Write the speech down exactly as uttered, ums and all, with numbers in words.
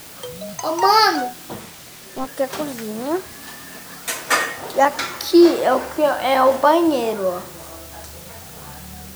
Ô, mano, aqui é a cozinha. E aqui é o, que é o banheiro, ó.